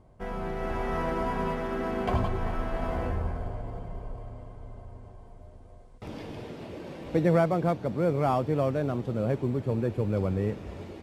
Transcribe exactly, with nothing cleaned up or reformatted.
เป็นอย่างไรบ้างครับกับเรื่องราวที่เราได้นำเสนอให้คุณผู้ชมได้ชมในวันนี้